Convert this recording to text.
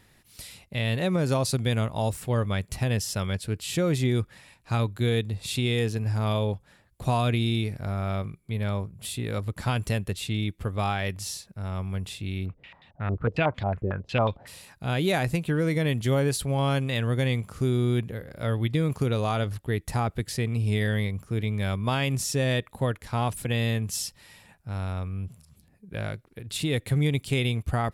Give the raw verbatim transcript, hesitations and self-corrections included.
And Emma has also been on all four of my tennis summits, which shows you how good she is and how quality, um, you know, she of a content that she provides um, when she um, puts out content. So, uh, yeah, I think you're really going to enjoy this one, and we're going to include, or, or we do include a lot of great topics in here, including uh, mindset, court confidence, um, uh, communicating properly.